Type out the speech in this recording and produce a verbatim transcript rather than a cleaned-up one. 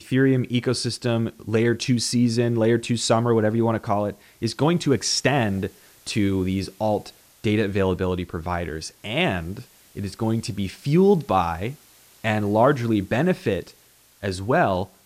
Ethereum ecosystem, layer two season, layer two summer, whatever you want to call it, is going to extend to these alt data availability providers. And it is going to be fueled by and largely benefit as well